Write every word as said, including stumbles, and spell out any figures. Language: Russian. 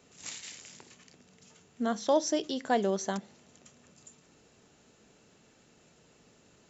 насосы и колеса